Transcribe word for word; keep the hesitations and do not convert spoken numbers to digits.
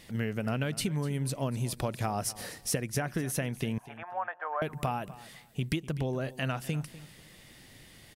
move. And I know Tim Williams on his podcast said exactly the same thing. He didn't want to do it, but he bit the bullet. And I think